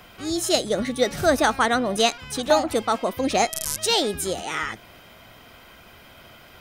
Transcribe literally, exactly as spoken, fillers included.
一线影视剧的特效化妆总监，其中就包括封神。这一届呀。